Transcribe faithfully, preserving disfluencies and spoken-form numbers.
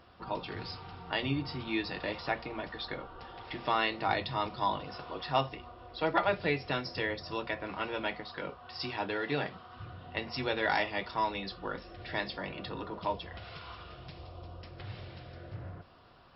cultures, I needed to use a dissecting microscope to find diatom colonies that looked healthy. So I brought my plates downstairs to look at them under the microscope to see how they were doing, and see whether I had colonies worth transferring into a liquid culture.